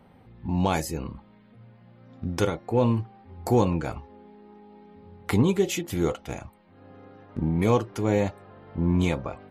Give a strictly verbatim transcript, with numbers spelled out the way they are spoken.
Мазин. Дракон Конга. Книга четвертая. Мертвое небо.